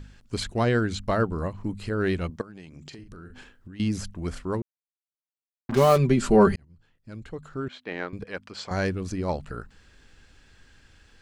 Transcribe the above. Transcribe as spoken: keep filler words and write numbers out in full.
The squire's Barbara, who carried a burning taper wreathed with roses, had gone before him and took her stand at the side of the altar.